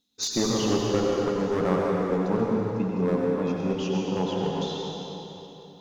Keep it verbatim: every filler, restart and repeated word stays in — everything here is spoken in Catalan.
Si resulta que no farà la candidatura, tindrà majoria absoluta dels vots.